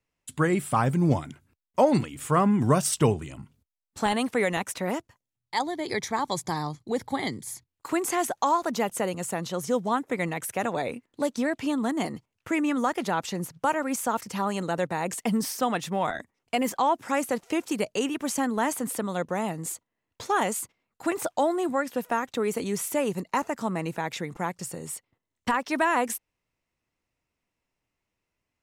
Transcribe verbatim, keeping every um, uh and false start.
Spray five in one. Only from Rust-Oleum. Planning for your next trip? Elevate your travel style with Quince. Quince has all the jet-setting essentials you'll want for your next getaway, like European linen, premium luggage options, buttery soft Italian leather bags, and so much more. And is all priced at fifty to eighty percent less than similar brands. Plus, Quince only works with factories that use safe and ethical manufacturing practices. Pack your bags